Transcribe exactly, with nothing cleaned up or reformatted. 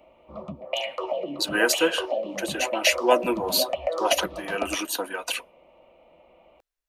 Zły jesteś? Przecież masz ładny głos, zwłaszcza gdy je rozrzuca wiatr.